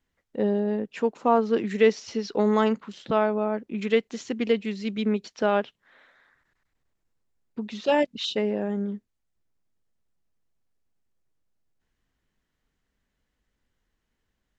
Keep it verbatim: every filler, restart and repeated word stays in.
Ee, çok fazla ücretsiz online kurslar var. Ücretlisi bile cüzi bir miktar. Bu güzel bir şey yani.